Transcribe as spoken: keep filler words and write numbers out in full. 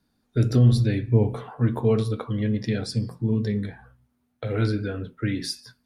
The Domesday Book records the community as including a resident priest.